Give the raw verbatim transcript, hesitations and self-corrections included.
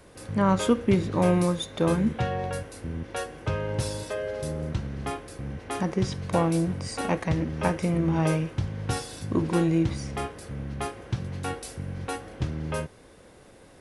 Now soup is almost done. At this point, I can add in my ugu leaves.